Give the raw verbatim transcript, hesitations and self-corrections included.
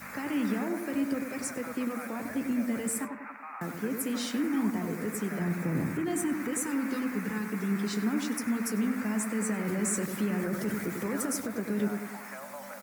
care i-au oferit o perspectivă foarte interesantă a vieții și mentalității de acolo. Ines, te salutăm cu drag din Chișinău și îți mulțumim că astăzi ai ales să fii alături cu toți ascultătorii